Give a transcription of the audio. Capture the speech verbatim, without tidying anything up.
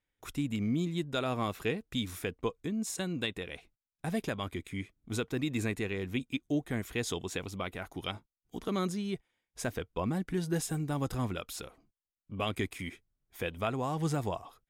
coûter des milliers de dollars en frais, puis vous ne faites pas une scène d'intérêt. Avec la Banque Q, vous obtenez des intérêts élevés et aucun frais sur vos services bancaires courants. Autrement dit, ça fait pas mal plus de scènes dans votre enveloppe, ça. Banque Q, faites valoir vos avoirs.